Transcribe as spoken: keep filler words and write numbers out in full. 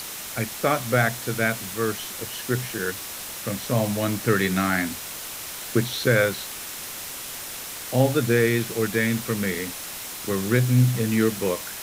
I thought back to that verse of scripture from Psalm one thirty-nine, which says, all the days ordained for me were written in your book